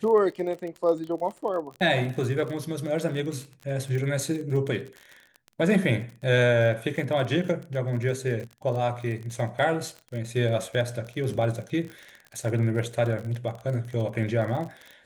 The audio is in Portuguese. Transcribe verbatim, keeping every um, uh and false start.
work, né? Tem que fazer de alguma forma. É, inclusive alguns dos meus melhores amigos é, surgiram nesse grupo aí. Mas enfim, é, fica então a dica de algum dia você colar aqui em São Carlos, conhecer as festas daqui, os bares daqui, essa vida universitária muito bacana que eu aprendi a amar.